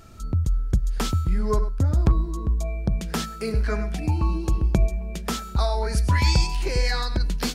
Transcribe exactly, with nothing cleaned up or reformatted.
You were broke, incomplete, always pre-K on the